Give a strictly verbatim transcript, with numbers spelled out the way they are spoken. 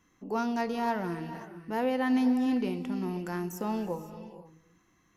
Ggwanga lya Rwanda babeera n'ennyindo entono nga nsongovu.